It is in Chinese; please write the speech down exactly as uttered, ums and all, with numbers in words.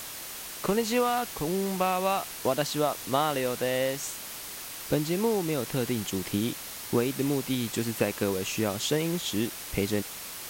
こんにちは、こんばんは，私はマリオです。本节目没有特定主题，唯一的目的就是在各位需要声音时陪着你。